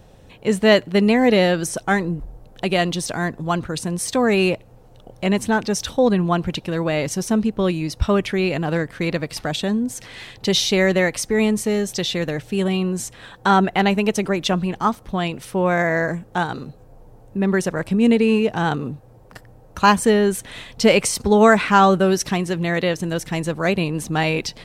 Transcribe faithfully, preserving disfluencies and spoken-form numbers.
is that the narratives aren't, again, just aren't one person's story. And it's not just told in one particular way. So some people use poetry and other creative expressions to share their experiences, to share their feelings. Um, and I think it's a great jumping off point for um, members of our community, um, classes, to explore how those kinds of narratives and those kinds of writings might